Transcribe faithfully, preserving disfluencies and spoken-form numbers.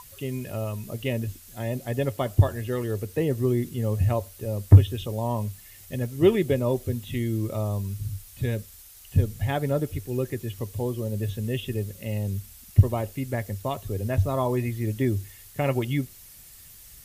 Um, again, I identified partners earlier, but they have really, you know, helped uh, push this along, and have really been open to um, to to having other people look at this proposal and this initiative and provide feedback and thought to it. And that's not always easy to do. Kind of what you